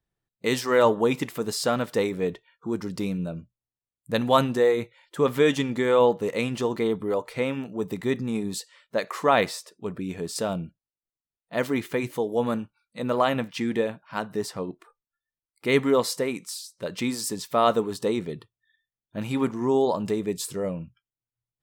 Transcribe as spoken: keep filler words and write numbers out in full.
Israel waited for the Son of David who would redeem them. Then one day, to a virgin girl, the angel Gabriel came with the good news that Christ would be her son. Every faithful woman in the line of Judah had this hope. Gabriel states that Jesus' father was David, and he would rule on David's throne.